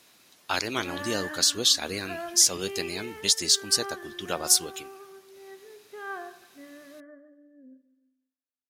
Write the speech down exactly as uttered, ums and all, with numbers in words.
Harreman handia daukazue sarean zaudetenean beste hizkuntza eta kultura batzuekin.